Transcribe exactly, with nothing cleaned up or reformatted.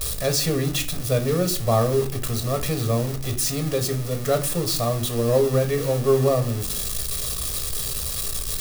As he reached the nearest barrel, it was not his own. It seemed as if the dreadful sounds were already overwhelming.